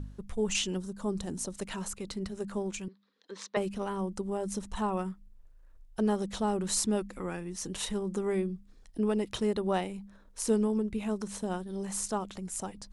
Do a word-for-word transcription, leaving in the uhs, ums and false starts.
a portion of the contents of the casket into the cauldron, and spake aloud the words of power. Another cloud of smoke arose and filled the room, and when it cleared away, Sir Norman beheld a third and less startling sight,